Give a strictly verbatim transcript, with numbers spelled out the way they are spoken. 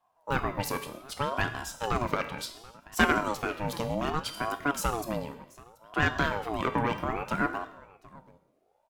Network reception, screen brightness, and other factors. Several of those factors can be managed from the quick settings menu. Drag down from the upper right corner to urban.